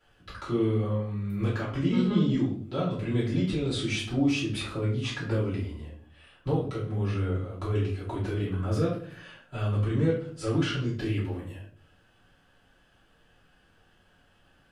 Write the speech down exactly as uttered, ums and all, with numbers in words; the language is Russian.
к накоплению, mm-hmm. да, например, длительно существующее психологическое давление. Ну, как мы уже говорили какое-то время назад, например, завышенные требования.